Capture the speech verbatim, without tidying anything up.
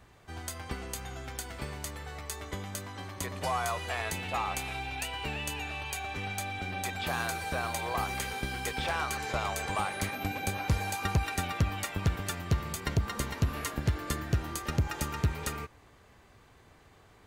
Get wild and tough. Get chance and luck. Get chance and luck.